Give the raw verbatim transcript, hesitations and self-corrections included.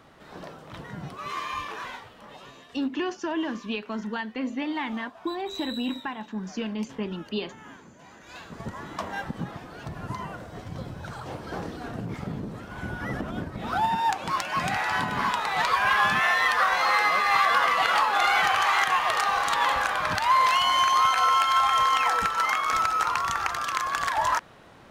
Incluso los viejos guantes de lana pueden servir para funciones de limpieza.